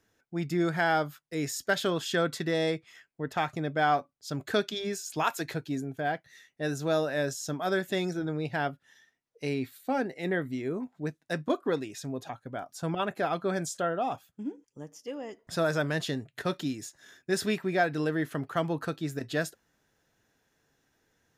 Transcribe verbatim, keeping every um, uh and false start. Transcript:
We do have a special show today. We're talking about some cookies, lots of cookies, in fact, as well as some other things. And then we have a fun interview with a book release, and we'll talk about. So, Monica, I'll go ahead and start it off. Mm-hmm. Let's do it. So, as I mentioned, cookies. This week, we got a delivery from Crumbl Cookies that just